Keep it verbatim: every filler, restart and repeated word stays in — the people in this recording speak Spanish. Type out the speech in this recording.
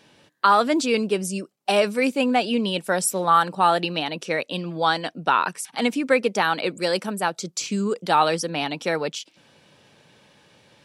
Olive and June gives you everything that you need for a salon-quality manicure in one box. And if you break it down, it really comes out to two dollars a manicure, which